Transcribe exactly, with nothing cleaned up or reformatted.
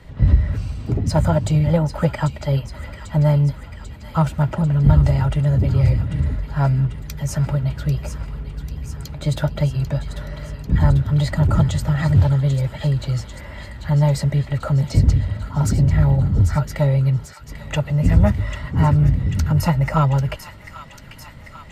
So I thought I'd do a little quick update, and then after my appointment on Monday I'll do another video um, at some point next week, just to update you. But um, I'm just kind of conscious that I haven't done a video for ages. I know some people have commented asking how how it's going and dropping the camera. Um, I'm sat in the car while the